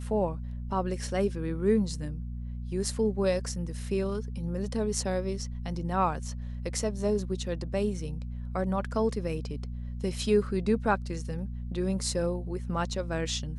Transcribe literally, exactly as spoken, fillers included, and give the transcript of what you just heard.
four. Public slavery ruins them. Useful works in the field, in military service, and in arts, except those which are debasing, are not cultivated, the few who do practice them doing so with much aversion.